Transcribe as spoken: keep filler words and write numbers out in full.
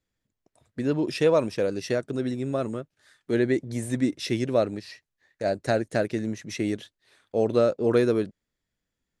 Bir de bu şey varmış herhalde. Şey hakkında bilgin var mı? Böyle bir gizli bir şehir varmış. Yani terk terk edilmiş bir şehir. Orada oraya da böyle